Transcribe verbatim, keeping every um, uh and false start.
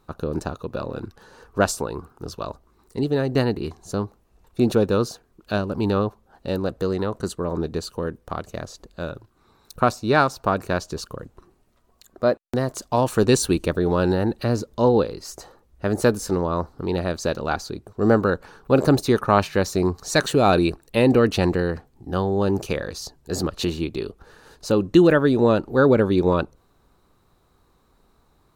Taco and Taco Bell and wrestling as well, and even identity. So if you enjoyed those, uh, let me know and let Billy know, because we're all in the Discord podcast, uh, Across the Yaos podcast Discord. But that's all for this week, everyone. And as always, I haven't said this in a while. I mean, I have said it last week. Remember, when it comes to your cross-dressing, sexuality, and or gender, no one cares as much as you do. So do whatever you want, wear whatever you want.